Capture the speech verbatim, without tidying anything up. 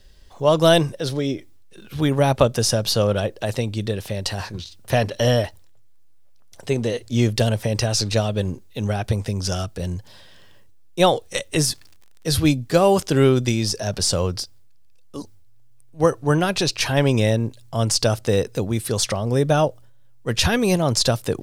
Well, Glenn, as we as we wrap up this episode, I, I think you did a fantastic, fant- uh, I think that you've done a fantastic job in, in wrapping things up. And, you know, as as we go through these episodes, we're we're not just chiming in on stuff that, that we feel strongly about. We're chiming in on stuff that